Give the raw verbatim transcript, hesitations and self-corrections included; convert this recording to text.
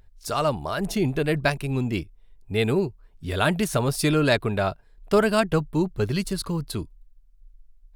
చాలా మంచి internet banking ఉంది. నేను ఎలాంటి సమస్యలు లేకుండా త్వరగా డబ్బు బదిలీ చేసుకోవచ్చు.